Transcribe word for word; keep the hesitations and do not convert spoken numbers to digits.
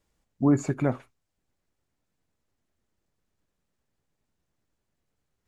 Oui, c'est clair.